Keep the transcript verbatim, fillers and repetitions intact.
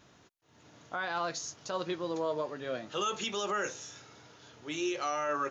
Alright, Alex, tell the people of the world what we're doing. Hello, people of Earth. We are